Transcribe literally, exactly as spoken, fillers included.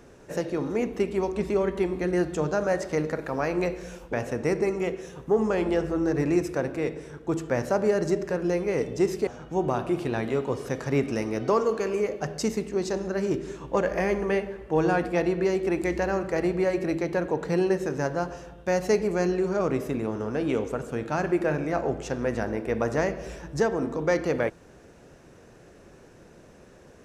जैसे कि उम्मीद थी कि वो किसी और टीम के लिए चौदह मैच खेलकर कमाएंगे, पैसे दे देंगे। मुंबई इंडियंस उन्हें रिलीज़ करके कुछ पैसा भी अर्जित कर लेंगे, जिसके वो बाकी खिलाड़ियों को उससे खरीद लेंगे। दोनों के लिए अच्छी सिचुएशन रही और एंड में पोलार्ड कैरिबियाई क्रिकेटर है और कैरिबियाई क्रिकेटर को खेलने से ज़्यादा पैसे की वैल्यू है और इसीलिए उन्होंने ये ऑफ़र स्वीकार भी कर लिया ऑक्शन में जाने के बजाय, जब उनको बैठे बैठे